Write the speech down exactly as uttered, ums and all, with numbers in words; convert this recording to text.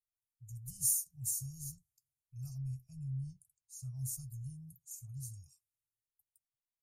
Du dix au seize, l'armée ennemie s'avança de Lynn sur l'Isère.